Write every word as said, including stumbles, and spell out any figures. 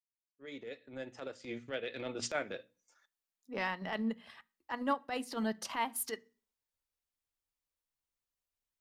read it and then tell us you've read it and understand it. Yeah, and and, and not based on a test.